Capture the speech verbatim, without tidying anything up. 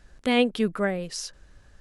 Thank you, Grace.